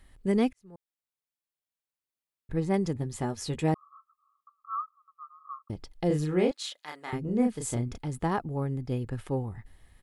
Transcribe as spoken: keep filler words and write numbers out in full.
The next morning presented themselves to dress it as rich and magnificent as that worn the day before.